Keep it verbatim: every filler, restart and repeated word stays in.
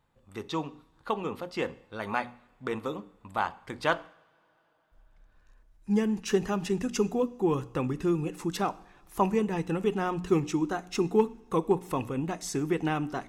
Việt Trung không ngừng phát triển lành mạnh, bền vững và thực chất. Nhân chuyến thăm chính thức Trung Quốc của Tổng Bí thư Nguyễn Phú Trọng, phóng viên Đài Tiếng nói Việt Nam thường trú tại Trung Quốc có cuộc phỏng vấn đại sứ Việt Nam tại